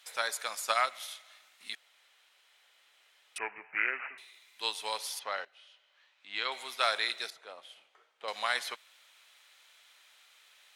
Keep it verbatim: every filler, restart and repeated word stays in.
Estais cansados e sob o peso dos vossos fardos, e eu vos darei descanso. Tomai sobre